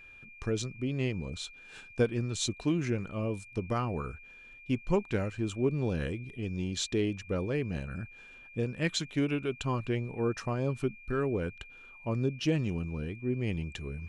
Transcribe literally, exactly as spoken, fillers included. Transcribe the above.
present be nameless, that in the seclusion of the bower he poked out his wooden leg in the stage ballet manner, and executed a taunting or a triumphant pirouette on the genuine leg remaining to him.